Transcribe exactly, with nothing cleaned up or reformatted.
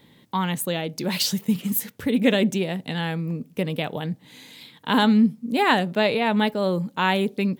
honestly, I do actually think it's a pretty good idea, and I'm going to get one. Um, yeah, but yeah, Michael, I think